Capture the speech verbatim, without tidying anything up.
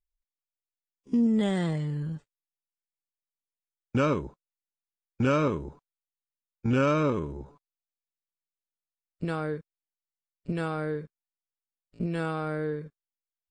No. No. No. No. No. No. No.